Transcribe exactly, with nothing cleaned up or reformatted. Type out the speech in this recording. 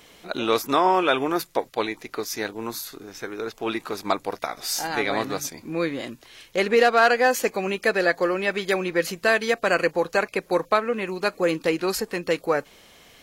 Los no, algunos po- políticos y algunos servidores públicos mal portados, ah, digámoslo bueno, así. Muy bien. Elvira Vargas se comunica de la colonia Villa Universitaria para reportar que por Pablo Neruda cuarenta y dos setenta y cuatro.